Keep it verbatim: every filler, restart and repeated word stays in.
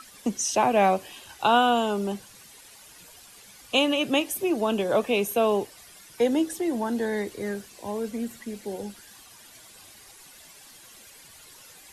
Shout out. Um, and it makes me wonder, okay, so it makes me wonder if all of these people